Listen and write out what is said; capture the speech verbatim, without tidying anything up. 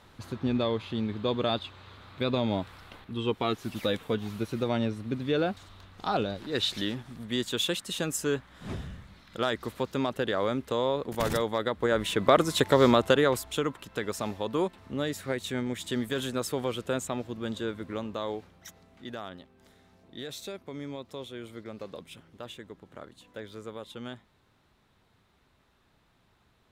Niestety nie dało się innych dobrać. Wiadomo, dużo palcy tutaj wchodzi zdecydowanie zbyt wiele, ale jeśli wbijecie sześć tysięcy lajków pod tym materiałem, to uwaga, uwaga, pojawi się bardzo ciekawy materiał z przeróbki tego samochodu. No i słuchajcie, musicie mi wierzyć na słowo, że ten samochód będzie wyglądał idealnie. Jeszcze pomimo to, że już wygląda dobrze, da się go poprawić. Także zobaczymy.